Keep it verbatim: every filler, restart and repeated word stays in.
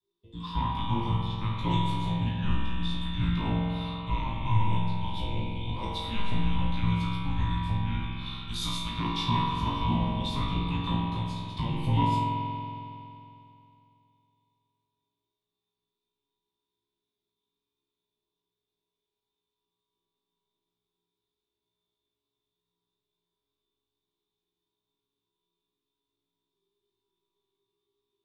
Das war genau, wenn ich eine ganze Familie, die nicht so viel Geld haben, ähm, so Hartz-vier-Familien und die eins Komma sechs Bürgergeldfamilien, ist das eine ganz starke Sache, aber du musst halt auch Glück haben, kannst dich nicht darauf verlassen.